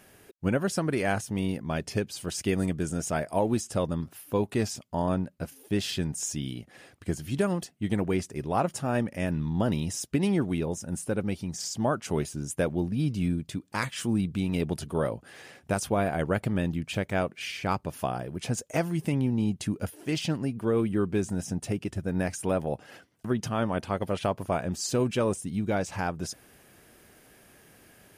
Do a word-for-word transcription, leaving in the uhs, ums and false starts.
Whenever somebody asks me my tips for scaling a business, I always tell them focus on efficiency. Because if you don't, you're going to waste a lot of time and money spinning your wheels instead of making smart choices that will lead you to actually being able to grow. That's why I recommend you check out Shopify, which has everything you need to efficiently grow your business and take it to the next level. Every time I talk about Shopify, I'm so jealous that you guys have this